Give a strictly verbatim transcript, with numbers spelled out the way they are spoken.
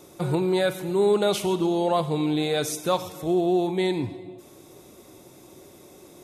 هم يثنون صدورهم ليستخفوا منه